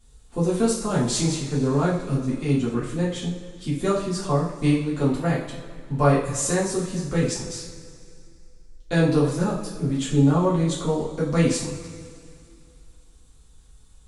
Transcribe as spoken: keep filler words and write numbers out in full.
For the first time since he had arrived at the age of reflection, he felt his heart vaguely contracted by a sense of his baseness, and of that which we nowadays call abasement.